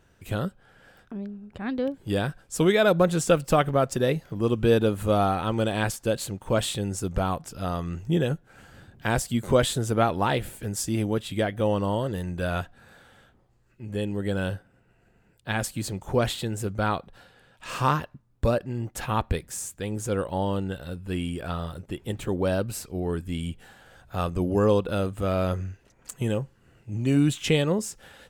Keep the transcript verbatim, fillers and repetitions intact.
Huh? I mean, kind of. Yeah. So we got a bunch of stuff to talk about today. A little bit of, uh, I'm going to ask Dutch some questions about, um, you know, ask you questions about life and see what you got going on. And uh, then we're going to ask you some questions about hot button topics, things that are on uh, the uh, the interwebs or the uh, the world of, uh, you know, news channels.